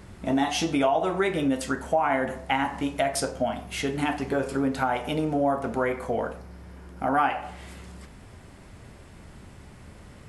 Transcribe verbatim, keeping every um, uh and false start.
And that should be all the rigging that's required at the exit point. You shouldn't have to go through and tie any more of the brake cord. All right.